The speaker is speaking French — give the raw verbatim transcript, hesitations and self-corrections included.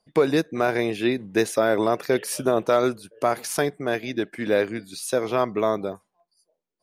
Hippolyte Maringer dessert l'entrée occidentale du parc Sainte-Marie depuis la rue du Sergent-Blandan.